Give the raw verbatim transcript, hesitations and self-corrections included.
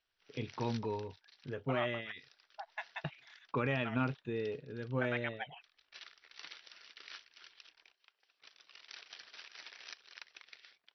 el Congo, después Corea del Norte, después...